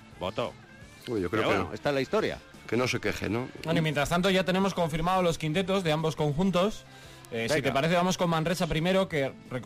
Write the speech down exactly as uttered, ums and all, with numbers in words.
Votó. Uy, yo creo Pero que bueno, no. Esta es la historia. Que no se queje, ¿no? Bueno, y mientras tanto ya tenemos confirmados los quintetos de ambos conjuntos. Eh, si te parece, vamos con Manresa primero, que